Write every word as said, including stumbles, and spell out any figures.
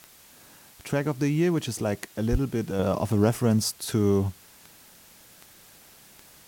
track of the year, which is like a little bit uh, of a reference to